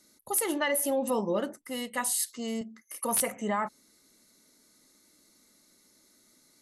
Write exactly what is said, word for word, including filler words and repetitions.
Consegues-me dar assim um valor de que, que achas que, que consegue tirar?